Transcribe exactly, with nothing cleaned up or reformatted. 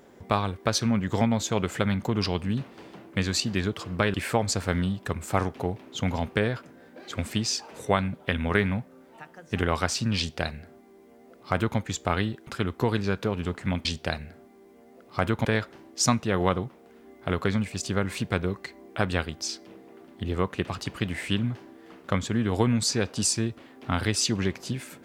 On parle pas seulement du grand danseur de flamenco d'aujourd'hui, mais aussi des autres bailarins qui forment sa famille, comme Farruko, son grand-père, son fils Juan El Moreno, et de leurs racines gitanes. Radio Campus Paris est le co-réalisateur du documentaire Gitane. Radio Campus Santiago, à l'occasion du festival FIPADOC à Biarritz. Il évoque les partis pris du film, comme celui de renoncer à tisser un récit objectif